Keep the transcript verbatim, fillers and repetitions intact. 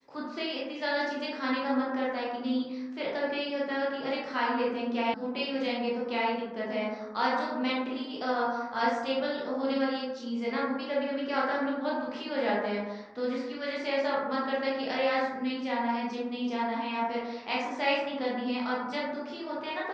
खुद से ही इतनी ज़्यादा चीज़ें खाने का मन करता है कि नहीं, फिर कभी-कभी ये होता है कि अरे खा ही लेते हैं, क्या है, मोटे ही हो जाएँगे तो क्या ही दिक्कत है। और जो मेंटली अ अ, स्टेबल होने वाली एक चीज़ है ना, वो भी कभी-कभी क्या होता है हम लोग बहुत दुखी हो जाते हैं। तो जिसकी वज़ह से ऐसा मन करता है कि अरे आज नहीं जाना है, जिम नहीं जाना है या फिर एक्सरसाइज़ नहीं करनी है, और जब दुखी होते हैं ना तो